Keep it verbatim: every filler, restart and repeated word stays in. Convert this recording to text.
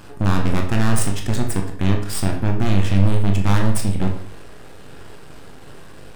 Na devatenáct set čtyřicet pět se obě ženy vyčvánících do